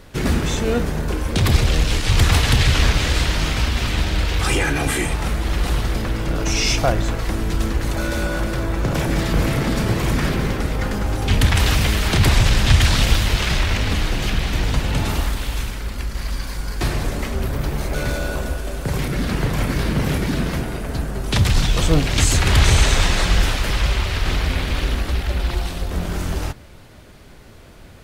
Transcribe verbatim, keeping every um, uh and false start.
Monsieur? Rien non vu. Ah, Scheiße. Und